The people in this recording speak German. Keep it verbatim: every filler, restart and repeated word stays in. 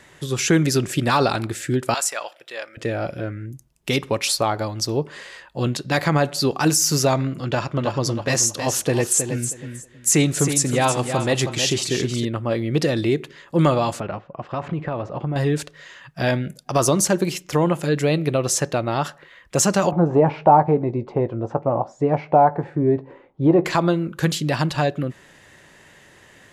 so schön wie so ein Finale angefühlt, war es ja auch mit der, mit der ähm, Gatewatch-Saga und so. Und da kam halt so alles zusammen und da hat man nochmal so ein Best-of der letzten zehn, fünfzehn Jahre von Magic-Geschichte irgendwie nochmal irgendwie miterlebt. Und man war auf, halt auf, auf Ravnica, was auch immer hilft. Ähm, aber sonst halt wirklich Throne of Eldraine, genau das Set danach. Das hatte auch eine sehr starke Identität und das hat man auch sehr stark gefühlt. Jede Common könnte ich in der Hand halten und